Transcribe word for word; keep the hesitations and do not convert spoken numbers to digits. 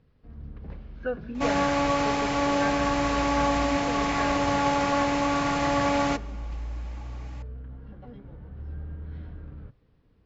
Sofía.